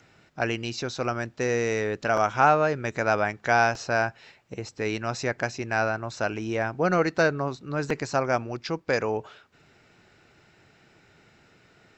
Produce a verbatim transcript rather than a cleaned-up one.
Al inicio solamente trabajaba y me quedaba en casa, este, y no hacía casi nada, no salía. Bueno, ahorita no, no es de que salga mucho, pero